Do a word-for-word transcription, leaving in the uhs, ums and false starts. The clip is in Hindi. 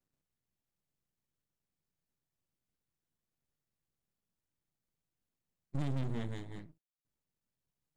हम्म हम्म हम्म हम्म हम्म।